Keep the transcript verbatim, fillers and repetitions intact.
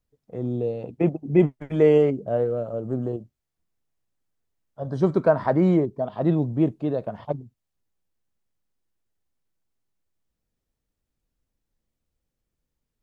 البيب بيب بلاي، ايوه البيب بلاي. انت شفته كان حديد، كان حديد وكبير كده، كان حجم.